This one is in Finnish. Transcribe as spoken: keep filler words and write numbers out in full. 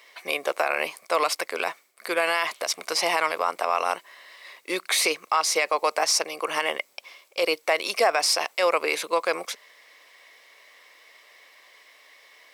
niin tota, niin tollaista kyllä, kyllä nähtäisi, mutta sehän oli vaan tavallaan yksi asia koko tässä niin kuin hänen erittäin ikävässä Euroviisukokemuksessa.